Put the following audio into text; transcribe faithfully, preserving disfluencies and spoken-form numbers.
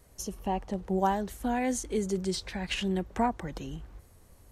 The effect of wildfires is the destruction of property.